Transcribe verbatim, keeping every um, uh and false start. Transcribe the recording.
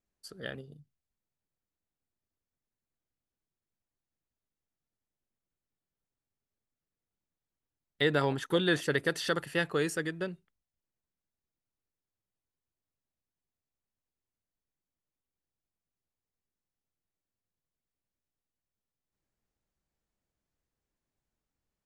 يعني ايه ده، هو مش كل الشركات الشبكة فيها كويسة جدا؟